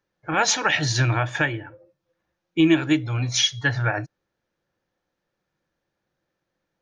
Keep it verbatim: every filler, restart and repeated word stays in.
Ɣas ur ḥezzen ɣef waya, iniɣ di ddunit ccedda tebɛed.